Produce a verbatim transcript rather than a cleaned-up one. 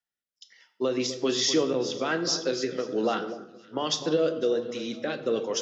La disposició dels vans és irregular, mostra de l'antiguitat de la construcció.